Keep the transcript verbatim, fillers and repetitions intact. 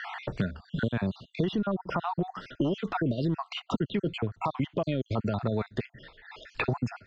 네. 배신하고 당하고 오월달에 마지막 키를 찍었죠. 다 윗방향으로 간다라고 할 때. 저 혼자